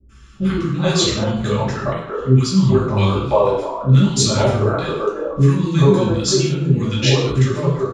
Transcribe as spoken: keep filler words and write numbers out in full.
As for one country was marred by the and also offered death from a thank goodness even more than she loved her father.